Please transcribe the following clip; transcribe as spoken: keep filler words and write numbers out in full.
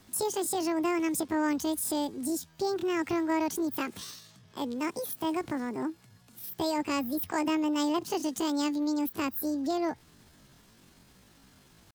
Cieszę się, że udało nam się połączyć. Dziś piękna, okrągła rocznica. No i z tego powodu, z tej okazji składamy najlepsze życzenia w imieniu stacji wielu...